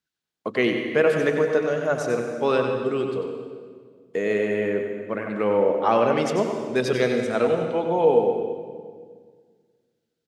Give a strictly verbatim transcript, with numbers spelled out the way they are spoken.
Ok, pero a fin de cuentas no deja de ser poder bruto. Eh, por ejemplo, ahora mismo desorganizaron un poco